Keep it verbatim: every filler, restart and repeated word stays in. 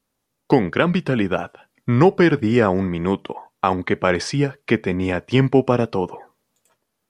Con gran vitalidad, no perdía un minuto, aunque parecía que tenía tiempo para todo.